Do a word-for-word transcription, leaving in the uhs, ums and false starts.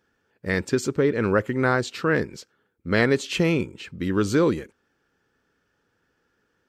Anticipate and recognize trends. Manage change. Be resilient.